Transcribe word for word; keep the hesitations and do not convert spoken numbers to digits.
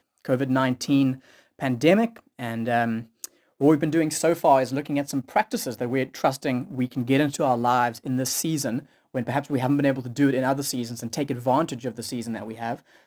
COVID nineteen pandemic. And um, what we've been doing so far is looking at some practices that we're trusting we can get into our lives in this season when perhaps we haven't been able to do it in other seasons, and take advantage of the season that we have.